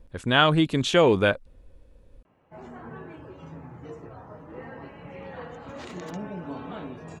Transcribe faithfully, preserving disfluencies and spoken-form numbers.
If now he can show that